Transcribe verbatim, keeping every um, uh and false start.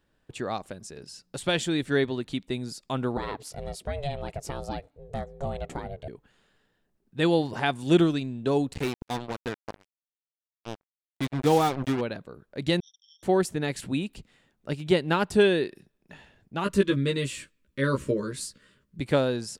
what your offense is, especially if you're able to keep things under wraps in the spring game like it sounds like they're going to try to do. They will have literally no tape on what they're doing. You can go out and do whatever. Against Air Force the next week, like again, not to not to diminish Air Force, because